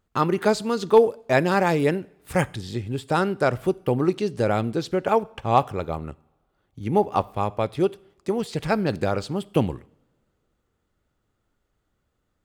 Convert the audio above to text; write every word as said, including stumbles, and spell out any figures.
امریکہس منٛز گوٚو N R آیین پھرٛٹھ زِ ہندوستان طرفہٕ توٚملہٕ کِس درآمدس پٮ۪ٹھ آو ٹھاکھ لگاونہٕ، یِمو افواہو پتہٕ ہیوٚت تِمو سٮ۪ٹھاہ مقدارس منٛز توٚمُل۔